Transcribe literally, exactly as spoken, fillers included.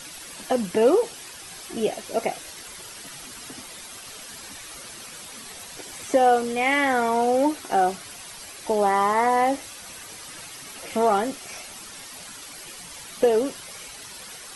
A boat? Yes, okay. So now, oh, glass, front, boat,